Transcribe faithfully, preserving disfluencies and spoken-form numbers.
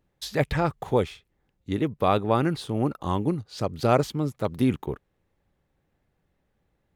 سیٹھاہ خوش ییٚلہ باغوانن سون آنگُن سبزارس منٛز تبدیل کوٚر۔